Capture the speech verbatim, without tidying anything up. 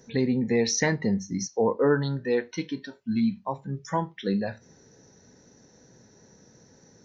completing their sentences or earning their ticket of leave often promptly left